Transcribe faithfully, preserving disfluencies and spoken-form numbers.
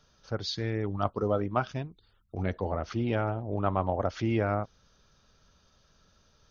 hacerse una prueba de imagen, una ecografía, una mamografía.